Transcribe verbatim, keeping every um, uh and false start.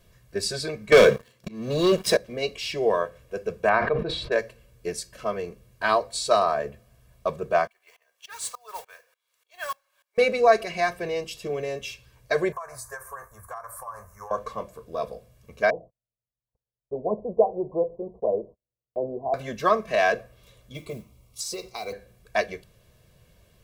This isn't good. You need to make sure that the back of the stick is coming outside of the back of your hand. Just a little bit. You know, maybe like a half an inch to an inch. Everybody's different. You've got to find your comfort level. Okay? So once you've got your grips in place and you have your drum pad, you can sit at a at your